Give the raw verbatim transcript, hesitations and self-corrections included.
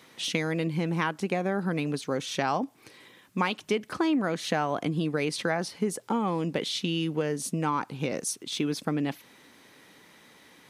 Sharon and him had together. Her name was Rochelle. Mike did claim Rochelle, and he raised her as his own, but she was not his. She was from an...